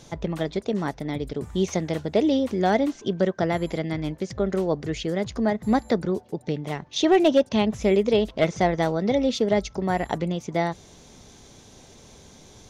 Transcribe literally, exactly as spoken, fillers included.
ಮಾಧ್ಯಮಗಳ ಜೊತೆ ಮಾತನಾಡಿದರು. ಈ ಸಂದರ್ಭದಲ್ಲಿ ಲಾರೆನ್ಸ್ ಇಬ್ಬರು ಕಲಾವಿದರನ್ನ ನೆನಪಿಸಿಕೊಂಡ್ರು. ಒಬ್ರು ಶಿವರಾಜ್ ಕುಮಾರ್, ಮತ್ತೊಬ್ರು ಉಪೇಂದ್ರ. ಶಿವಣ್ಣಗೆ ಥ್ಯಾಂಕ್ಸ್ ಹೇಳಿದ್ರೆ ಎರಡ್ ಸಾವಿರದ ಒಂದರಲ್ಲಿ ಶಿವರಾಜ್ ಕುಮಾರ್ ಅಭಿನಯಿಸಿದ